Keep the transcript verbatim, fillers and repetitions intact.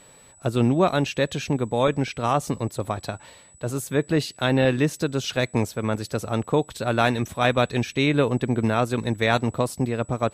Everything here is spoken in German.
Also nur an städtischen Gebäuden, Straßen und so weiter. Das ist wirklich eine Liste des Schreckens, wenn man sich das anguckt. Allein im Freibad in Steele und im Gymnasium in Werden kosten die Reparaturen